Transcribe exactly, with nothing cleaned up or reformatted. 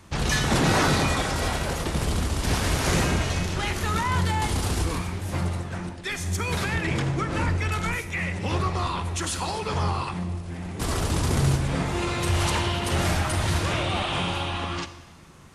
We're surrounded! There's too many! We're not gonna make it! Hold them off! Just hold them off!